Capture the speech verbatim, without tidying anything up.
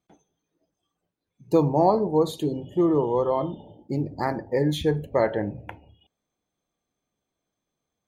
The mall was to include a Voron in an L-shaped pattern.